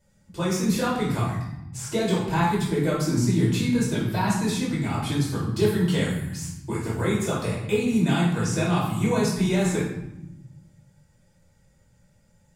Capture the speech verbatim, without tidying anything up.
Place in shopping cart. Schedule package pickups and see your cheapest and fastest shipping options from different carriers. With the rates up to eighty-nine percent off U S P S and